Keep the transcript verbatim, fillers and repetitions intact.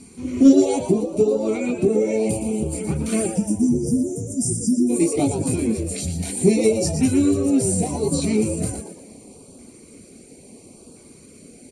What would the world bring? These guys are smooth. Here's to solitude.